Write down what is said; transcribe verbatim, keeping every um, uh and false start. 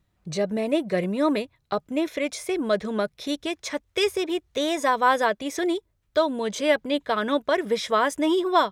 जब मैंने गर्मियों में अपने फ्रिज से मधुमक्खी के छत्ते से भी तेज आवाज आती सुनी तो मुझे अपने कानों पर विश्वास नहीं हुआ।